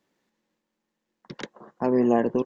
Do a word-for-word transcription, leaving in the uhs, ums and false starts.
Abelardo